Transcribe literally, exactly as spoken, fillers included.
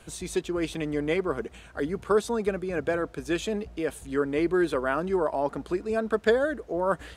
situation in your neighborhood. Are you personally going to be in a better position if your neighbors around you are all completely unprepared, or